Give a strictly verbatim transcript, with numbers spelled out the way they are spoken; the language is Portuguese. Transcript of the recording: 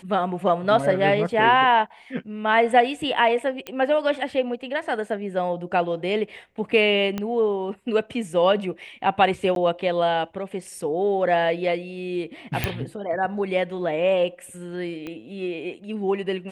Vamos, vamos. Não é Nossa, a já, mesma coisa. já. Mas aí sim, aí essa, vi- mas eu gost- achei muito engraçada essa visão do calor dele, porque no, no episódio apareceu aquela professora, e aí a professora era a mulher do Lex, e, e, e o olho dele